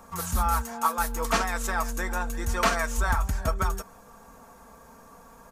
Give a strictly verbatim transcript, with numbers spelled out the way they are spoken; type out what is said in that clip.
I like your glass house, nigga. Get your ass out. About the